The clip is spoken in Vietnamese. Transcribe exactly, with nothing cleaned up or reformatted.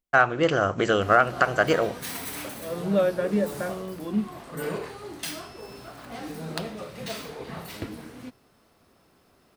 Ta mới biết là bây giờ nó đang tăng giá điện không? Ờ, đúng rồi, giá điện tăng bốn.